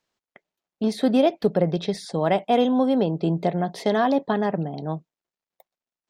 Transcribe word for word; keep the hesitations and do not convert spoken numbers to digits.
Il suo diretto predecessore era il Movimento Internazionale Panarmeno.